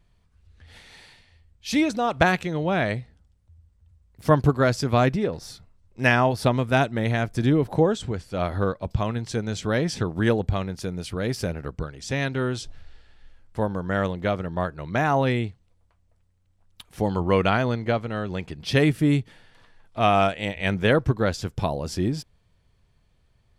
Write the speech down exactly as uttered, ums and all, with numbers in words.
She is not backing away from progressive ideals. Now, some of that may have to do, of course, with uh, her opponents in this race, her real opponents in this race, Senator Bernie Sanders, former Maryland Governor Martin O'Malley, former Rhode Island Governor Lincoln Chafee, uh, and, and their progressive policies.